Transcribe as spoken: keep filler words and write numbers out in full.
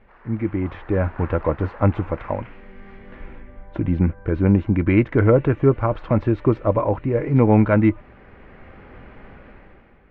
im Gebet der Mutter Gottes anzuvertrauen. Zu diesem persönlichen Gebet gehörte für Papst Franziskus aber auch die Erinnerung an die